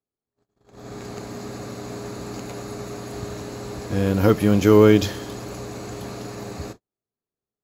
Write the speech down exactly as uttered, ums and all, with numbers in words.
And I hope you enjoyed